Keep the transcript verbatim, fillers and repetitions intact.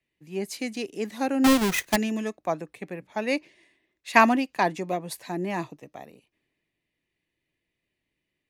দিয়েছে যে এ ধরনের উস্কানিমূলক পদক্ষেপের ফলে সামরিক কার্যব্যবস্থা নেওয়া হতে পারে।